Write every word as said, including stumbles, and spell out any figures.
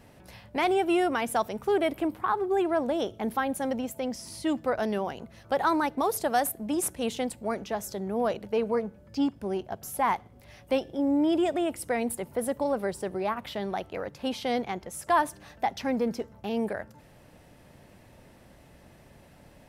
Many of you, myself included, can probably relate and find some of these things super annoying. But unlike most of us, these patients weren't just annoyed, they were deeply upset. They immediately experienced a physical aversive reaction like irritation and disgust that turned into anger.